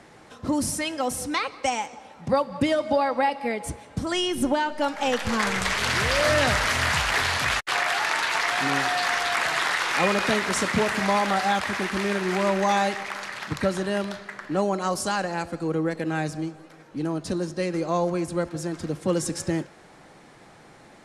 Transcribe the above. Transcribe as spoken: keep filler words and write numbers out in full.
whose single Smack That broke Billboard records. Please welcome Akon. Yeah. Yeah. I want to thank the support from all my African community worldwide. Because of them, no one outside of Africa would have recognized me. You know, until this day, they always represent to the fullest extent.